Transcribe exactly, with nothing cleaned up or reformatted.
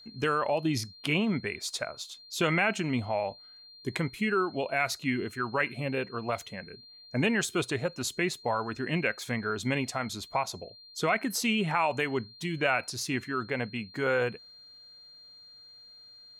there are all these game-based tests. So imagine, Michal, the computer will ask you if you're right-handed or left-handed. And then you're supposed to hit the space bar with your index finger as many times as possible. So I could see how they would do that to see if you're going to be good.